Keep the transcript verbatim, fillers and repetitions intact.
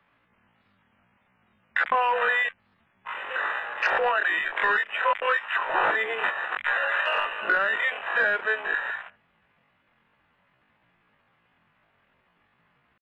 Charlie twenty-three, Charlie twenty, ninety-seven.